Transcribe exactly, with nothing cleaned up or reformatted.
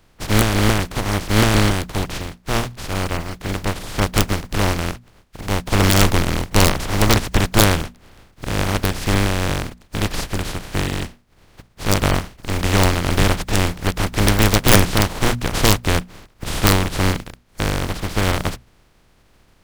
Planen är att fortsätta så här, att jag bara sätta upp planen och bara kolla med ögonen och bara, han var väldigt spirituell, eh, hade sin eh, livsfilosofi, såhär, indianerna, deras tänk, vet, han kunde veva in sådana sjuka saker, så som, eh, vad ska man säga, att